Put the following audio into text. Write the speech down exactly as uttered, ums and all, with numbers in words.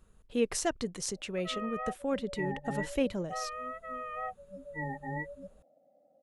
He accepted the situation with the fortitude of a fatalist.